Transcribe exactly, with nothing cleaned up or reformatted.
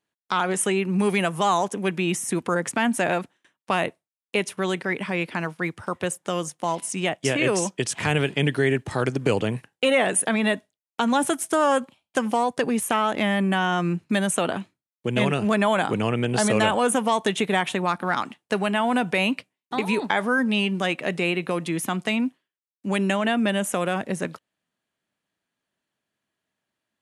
obviously moving a vault would be super expensive, but it's really great how you kind of repurpose those vaults yet yeah, too. It's, it's kind of an integrated part of the building. It is. I mean, it unless it's the the vault that we saw in um, Minnesota. Winona. In Winona. Winona, Minnesota. I mean, that was a vault that you could actually walk around. The Winona Bank, oh. if you ever need like a day to go do something, Winona, Minnesota is a